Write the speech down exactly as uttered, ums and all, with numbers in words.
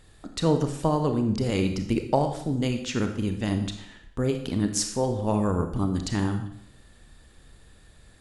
Till the following day did the awful nature of the event break in its full horror upon the town.